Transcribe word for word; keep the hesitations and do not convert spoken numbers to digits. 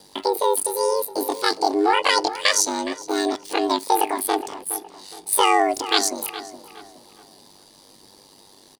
Parkinson's disease is affected more by depression than from their physical symptoms. So depression is